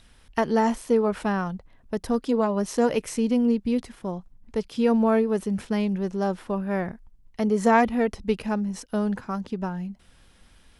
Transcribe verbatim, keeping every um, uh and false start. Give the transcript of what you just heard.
At last they were found, but Tokiwa was so exceedingly beautiful that Kiyomori was inflamed with love for her, and desired her to become his own concubine.